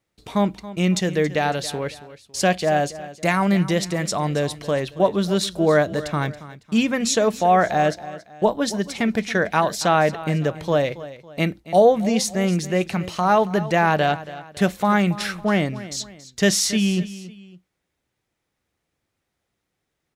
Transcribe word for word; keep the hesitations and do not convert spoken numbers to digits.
pumped into their data source, such as down and distance on those plays, what was the score at the time, even so far as what was the temperature outside in the play. And all of these things, they compiled the data to find trends, to see